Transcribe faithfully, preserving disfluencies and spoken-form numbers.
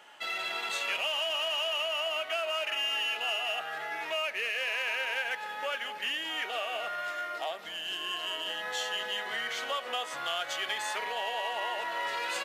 Вчера говорила, навек полюбила, а нынче не вышла в назначенный срок.